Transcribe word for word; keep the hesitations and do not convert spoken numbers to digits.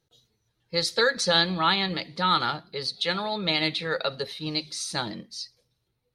His third son, Ryan McDonough, is general manager of the Phoenix Suns.